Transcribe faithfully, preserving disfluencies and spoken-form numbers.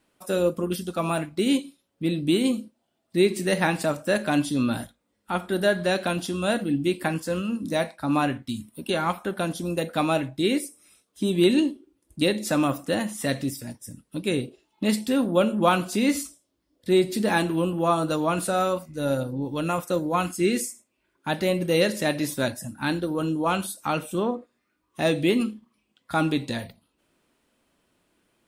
the produced commodity will be reach the hands of the consumer. After that, the consumer will be consuming that commodity. Okay, after consuming that commodities, he will get some of the satisfaction. Okay, next one wants is reached and one the wants of the one of the wants is attained their satisfaction, and one wants also have been completed.